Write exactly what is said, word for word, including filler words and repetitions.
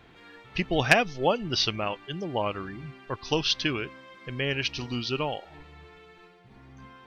People have won this amount in the lottery, or close to it, and managed to lose it all.